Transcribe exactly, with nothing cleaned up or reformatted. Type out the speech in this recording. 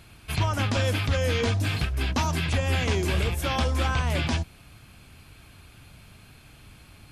Wanna be free? Okay, well it's alright.